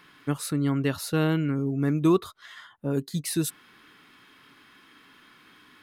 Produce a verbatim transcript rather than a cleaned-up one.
Sonny Anderson, heu, ou même d'autres, heu, qui que ce